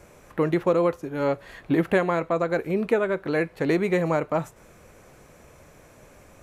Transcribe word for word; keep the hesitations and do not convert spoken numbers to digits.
Twenty four hours lift है हमारे पास। अगर इनके अगर लाइट चले भी गए हमारे पास